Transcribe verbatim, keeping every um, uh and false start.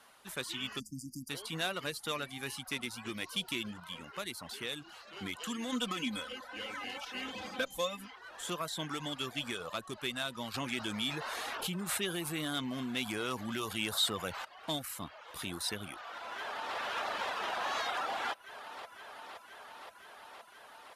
facilite le transit intestinal, restaure la vivacité des zygomatiques et, n'oublions pas l'essentiel, met tout le monde de bonne humeur. La preuve, ce rassemblement de rigueur à Copenhague en janvier deux mille qui nous fait rêver à un monde meilleur où le rire serait enfin pris au sérieux.